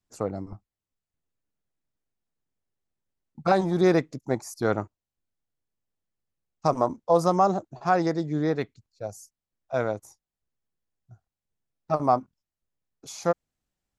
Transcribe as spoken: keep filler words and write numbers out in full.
Metroyla mı? Ben yürüyerek gitmek istiyorum. Tamam. O zaman her yere yürüyerek gideceğiz. Evet. Tamam.